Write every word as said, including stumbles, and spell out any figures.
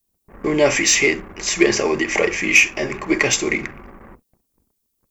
tuna fish head, sweet and sour deep fried fish, and kuih kasturi.